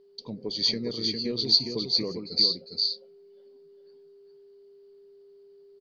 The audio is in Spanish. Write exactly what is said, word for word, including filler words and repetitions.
Composiciones religiosas y folclóricas.